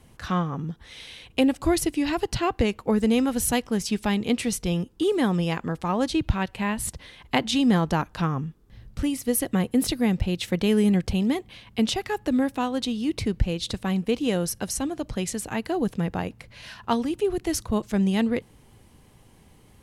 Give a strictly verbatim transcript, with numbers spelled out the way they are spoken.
com. And of course, if you have a topic or the name of a cyclist you find interesting, email me at murphologypodcast at gmail dot com. Please visit my Instagram page for daily entertainment and check out the Murphology YouTube page to find videos of some of the places I go with my bike. I'll leave you with this quote from the unwritten